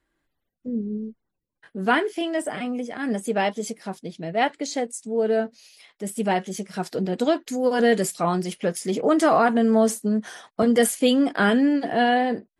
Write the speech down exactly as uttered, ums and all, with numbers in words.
Mhm. Wann fing das eigentlich an, dass die weibliche Kraft nicht mehr wertgeschätzt wurde, dass die weibliche Kraft unterdrückt wurde, dass Frauen sich plötzlich unterordnen mussten? Und das fing an, äh,